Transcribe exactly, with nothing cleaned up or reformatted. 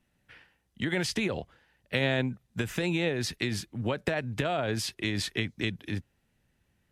you're going to steal. And the thing is, is what that does is it, it, it